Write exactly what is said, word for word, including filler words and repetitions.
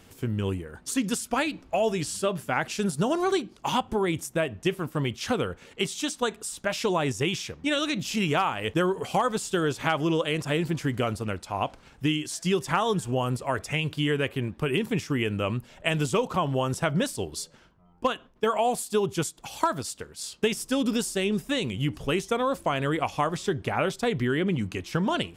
familiar. See, despite all these sub-factions, no one really operates that different from each other. It's just like specialization. You know, look at G D I. Their harvesters have little anti-infantry guns on their top. The Steel Talons ones are tankier that can put infantry in them, and the Zocom ones have missiles. But they're all still just harvesters. They still do the same thing. You place down a refinery, a harvester gathers Tiberium, and you get your money.